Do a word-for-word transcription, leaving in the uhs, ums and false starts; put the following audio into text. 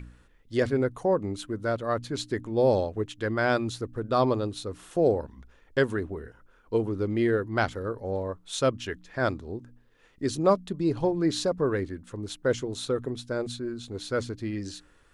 yet in accordance with that artistic law which demands the predominance of form everywhere over the mere matter or subject handled, is not to be wholly separated from the special circumstances, necessities,